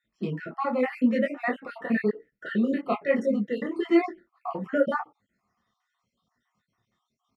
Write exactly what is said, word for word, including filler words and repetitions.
எங்க அப்பா வேற இங்கதான் வேலை பாக்குறாரு. கல்லூரி கட்ட அடிச்சது தெரிஞ்சது அவ்வளவுதான்.